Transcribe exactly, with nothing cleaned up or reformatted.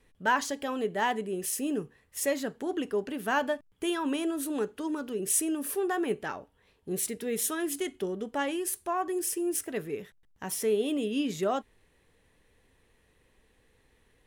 Basta que a unidade de ensino, seja pública ou privada, tenha ao menos uma turma do ensino fundamental. Instituições de todo o país podem se inscrever. A C N I J